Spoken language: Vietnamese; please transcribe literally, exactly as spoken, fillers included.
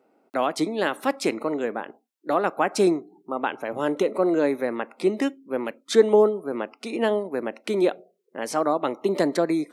Đó chính là phát triển con người bạn. Đó là quá trình mà bạn phải hoàn thiện con người về mặt kiến thức, về mặt chuyên môn, về mặt kỹ năng, về mặt kinh nghiệm. À, sau đó bằng tinh thần cho đi,